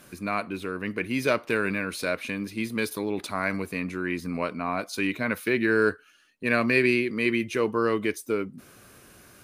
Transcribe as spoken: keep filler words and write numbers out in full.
is not deserving, but he's up there in interceptions. He's missed a little time with injuries and whatnot. So you kind of figure, you know, maybe maybe Joe Burrow gets the